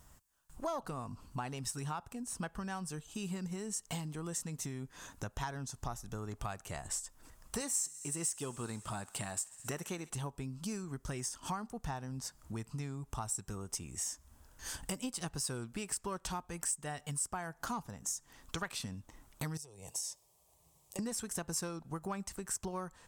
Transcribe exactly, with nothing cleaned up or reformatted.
Welcome! My name is Lee Hopkins, my pronouns are he, him, his, and you're listening to the Patterns of Possibility podcast. This is a skill-building podcast dedicated to helping you replace harmful patterns with new possibilities. In each episode, we explore topics that inspire confidence, direction, and resilience. In this week's episode, we're going to explore